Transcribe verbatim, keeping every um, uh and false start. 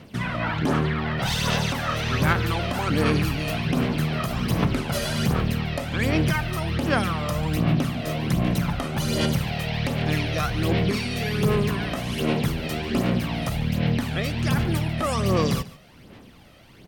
Got no money. Ain't got no job. Ain't got no bills. Ain't got no drugs.